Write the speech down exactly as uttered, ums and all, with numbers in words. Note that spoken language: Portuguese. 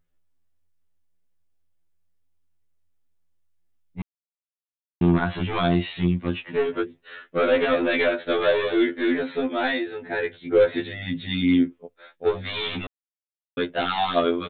Massa demais, sim, pode crer. Pode... Pô, legal, legal. Então, vai, eu, eu já sou mais um cara que gosta de, de ouvir e tal. Eu